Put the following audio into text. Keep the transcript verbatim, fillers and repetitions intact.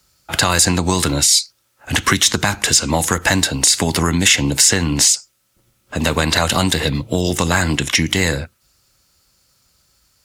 baptize in the wilderness, and preach the baptism of repentance for the remission of sins. And there went out unto him all the land of Judea,